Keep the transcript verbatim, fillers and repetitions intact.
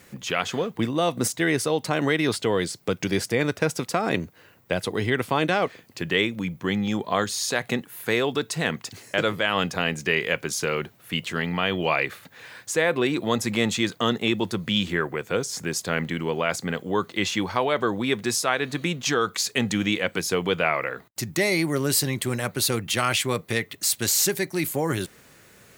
Joshua? We love mysterious old-time radio stories, but do they stand the test of time? That's what we're here to find out. Today, we bring you our second failed attempt at a Valentine's Day episode featuring my wife. Sadly, once again, she is unable to be here with us, this time due to a last-minute work issue. However, we have decided to be jerks and do the episode without her. Today, we're listening to an episode Joshua picked specifically for his...